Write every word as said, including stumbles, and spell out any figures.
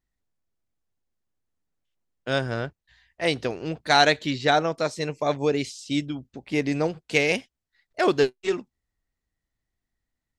Aham. É, então, um cara que já não tá sendo favorecido porque ele não quer é o Danilo.